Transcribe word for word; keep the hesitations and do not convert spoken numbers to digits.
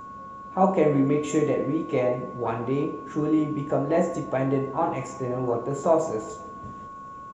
How can we make sure that we can, one day, truly become less dependent on external water sources?